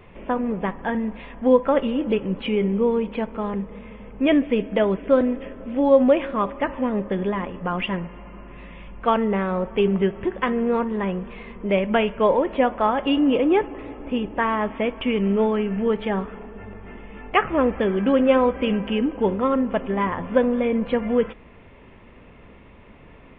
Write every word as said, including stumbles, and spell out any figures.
Xong giặc ân, vua có ý định truyền ngôi cho con. Nhân dịp đầu xuân, vua mới họp các hoàng tử lại bảo rằng: con nào tìm được thức ăn ngon lành để bày cỗ cho có ý nghĩa nhất thì ta sẽ truyền ngôi vua cho. Các hoàng tử đua nhau tìm kiếm của ngon vật lạ dâng lên cho vua.